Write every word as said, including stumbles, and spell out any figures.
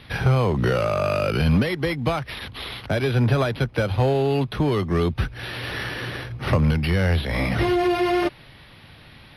Oh, God. And made big bucks. That is until I took that whole tour group from New Jersey.